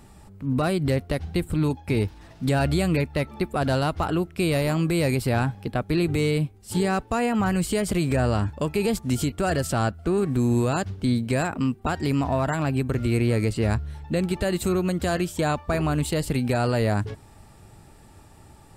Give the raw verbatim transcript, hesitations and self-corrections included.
by Detektif Luke. Jadi yang detektif adalah Pak Luke ya, yang B ya guys ya. Kita pilih B. Siapa yang manusia serigala? Oke guys, di situ ada satu, dua, tiga, empat, lima orang lagi berdiri ya guys ya. Dan kita disuruh mencari siapa yang manusia serigala ya.